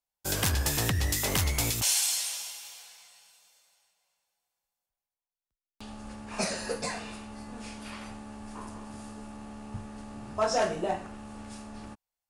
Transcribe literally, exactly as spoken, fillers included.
What's that?